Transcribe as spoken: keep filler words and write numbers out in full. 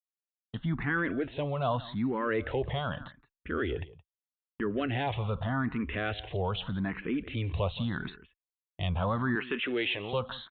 If you parent with someone else, you are a co-parent, period. You're one half of a parenting task force for the next eighteen plus years. And however your situation looks,